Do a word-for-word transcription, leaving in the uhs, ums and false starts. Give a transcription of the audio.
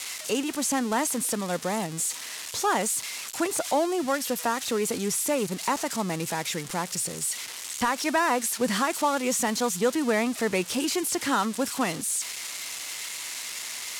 eighty percent less than similar brands. Plus, Quince only works with factories that use safe and ethical manufacturing practices. Pack your bags with high-quality essentials you'll be wearing for vacations to come with Quince.